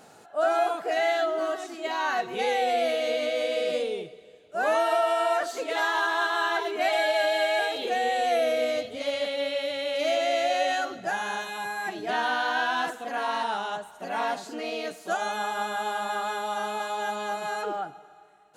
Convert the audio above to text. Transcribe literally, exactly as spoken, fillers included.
Охе ошьяве, ошьяве едел, да я стра, страшный сон.